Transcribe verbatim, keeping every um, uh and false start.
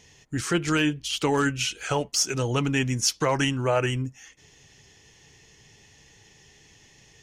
Refrigerated storage helps in eliminating sprouting, rotting,